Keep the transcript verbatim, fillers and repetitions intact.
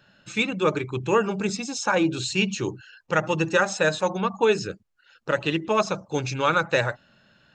O filho do agricultor não precisa sair do sítio para poder ter acesso a alguma coisa, para que ele possa continuar na terra